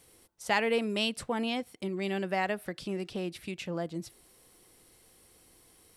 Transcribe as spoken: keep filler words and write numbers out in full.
Saturday, May twentieth in Reno, Nevada for King of the Cage Future Legends.